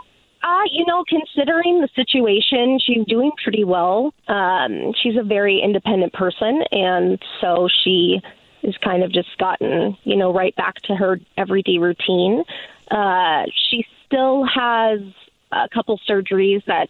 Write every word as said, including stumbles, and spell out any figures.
Uh, you know, considering the situation, she's doing pretty well. Um, she's a very independent person, and so she has kind of just gotten, you know, right back to her everyday routine. Uh, she still has a couple surgeries that